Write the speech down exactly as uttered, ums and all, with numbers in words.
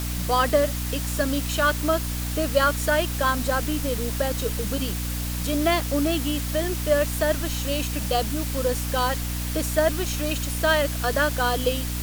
border इक समीक्षात्मक ते व्यावसायिक कामयाबी दे रूपै च उब्भरी, जि'न्नै उ'नें गी फिल्मफेयर सर्वश्रेश्ठ डेब्यू पुरस्कार ते सर्वश्रेश्ठ सहायक अदाकार लेई